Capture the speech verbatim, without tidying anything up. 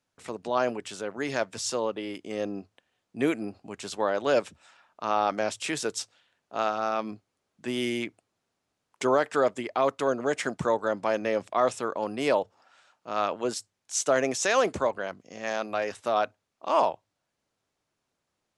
for the Blind, which is a rehab facility in Newton, which is where I live, uh, Massachusetts. Um, the director of the outdoor enrichment program by the name of Arthur O'Neill uh, was starting a sailing program. And I thought, oh,